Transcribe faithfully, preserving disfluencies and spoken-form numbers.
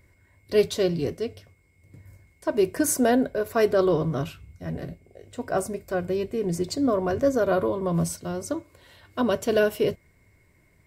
reçel yedik. Tabii kısmen faydalı onlar. Yani çok az miktarda yediğimiz için normalde zararı olmaması lazım. Ama telafi et